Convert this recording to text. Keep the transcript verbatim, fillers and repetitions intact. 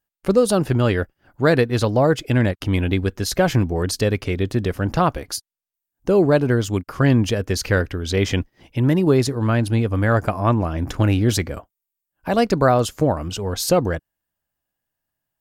For those unfamiliar, Reddit is a large internet community with discussion boards dedicated to different topics. Though Redditors would cringe at this characterization, in many ways it reminds me of America Online twenty years ago. I like to browse forums or subreddits